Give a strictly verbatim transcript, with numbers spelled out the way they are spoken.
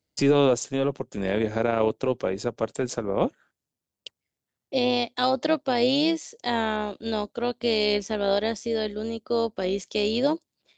sido, has tenido la oportunidad de viajar a otro país aparte de El Salvador? Eh, a otro país, ah, no, creo que El Salvador ha sido el único país que he ido.